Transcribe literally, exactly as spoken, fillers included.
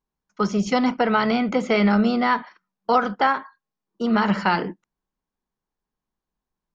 Posiciones permanentes se denomina Horta y marjal.